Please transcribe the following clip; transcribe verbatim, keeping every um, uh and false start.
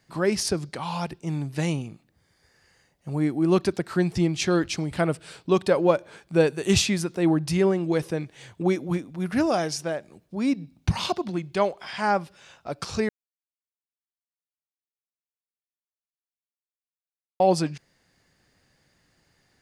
grace of God in vain. And we, we looked at the Corinthian church, and we kind of looked at what the, the issues that they were dealing with, and we, we, we realized that we probably don't have a clear Paul's